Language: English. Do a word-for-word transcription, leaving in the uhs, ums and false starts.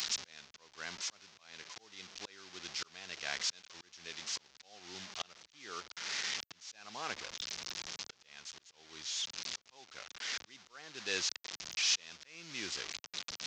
band program fronted by an accordion player with a Germanic accent originating from a ballroom on a pier in Santa Monica. The dance was always the polka, rebranded as champagne music.